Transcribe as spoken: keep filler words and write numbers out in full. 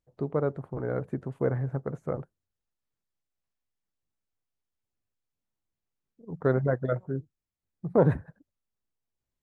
Tú para tu funeral si tú fueras esa persona. ¿Cuál es la clase?